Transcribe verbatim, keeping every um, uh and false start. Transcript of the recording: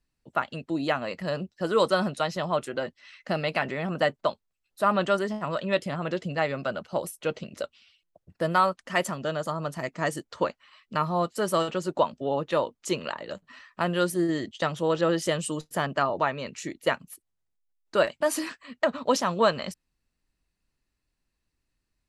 反应不一样而已。可能可是如果真的很专心的话，我觉得可能没感觉，因为他们在动，所以他们就是想说音乐停了，他们就停在原本的 pose 就停着，等到开场灯的时候他们才开始退，然后这时候就是广播就进来了，他们就是讲说就是先疏散到外面去这样子。对，但是我想问欸，